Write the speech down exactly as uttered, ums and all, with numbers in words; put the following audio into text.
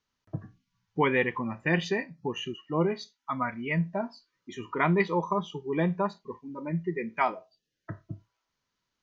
Puede reconocerse por sus flores amarillentas y sus grandes hojas suculentas profundamente dentadas.